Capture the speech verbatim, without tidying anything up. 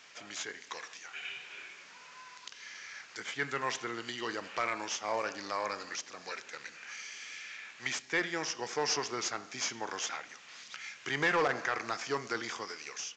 y misericordia. Defiéndenos del enemigo y ampáranos ahora y en la hora de nuestra muerte. Amén. Misterios gozosos del Santísimo Rosario. Primero, la encarnación del Hijo de Dios.